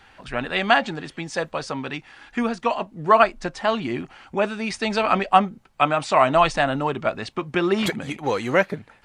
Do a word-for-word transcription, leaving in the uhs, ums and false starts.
around it. They imagine that it's been said by somebody who has got a right to tell you whether these things are. I mean, I'm. I mean, I'm sorry. I know I sound annoyed about this, but believe me. You, what you reckon?